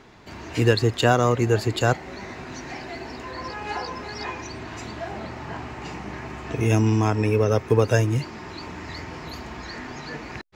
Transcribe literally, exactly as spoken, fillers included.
इधर से चार और इधर से चार। तो ये हम मारने के बाद आपको बताएंगे।